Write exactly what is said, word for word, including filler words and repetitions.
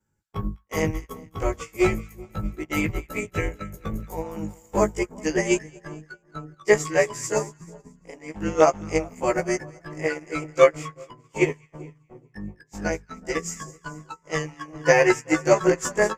And George here with David Peter on Fortic the Lake, just like so. And I block in front of it, and a torch here. It's like this. And that is the double extent